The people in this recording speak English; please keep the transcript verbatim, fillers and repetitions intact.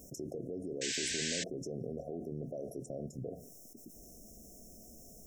that the regulators were negligent in holding the bank accountable.